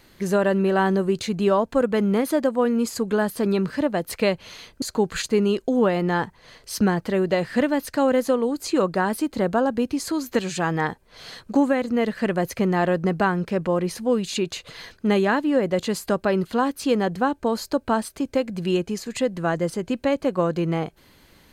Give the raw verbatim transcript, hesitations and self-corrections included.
Zoran Milanović i dio oporbe nezadovoljni su glasanjem Hrvatske u Skupštini U N a. Smatraju da je Hrvatska u rezoluciji o Gazi trebala biti suzdržana. Guverner Hrvatske narodne banke Boris Vujčić najavio je da će stopa inflacije na dva posto pasti tek dvije tisuće dvadeset pete. godine.